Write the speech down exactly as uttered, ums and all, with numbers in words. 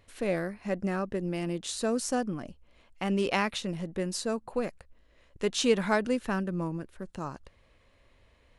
affair had now been managed so suddenly, and the action had been so quick, that she had hardly found a moment for thought.